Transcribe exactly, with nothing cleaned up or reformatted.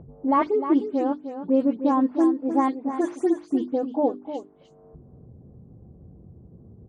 Latin teacher David Johnson is an assistant teacher coach.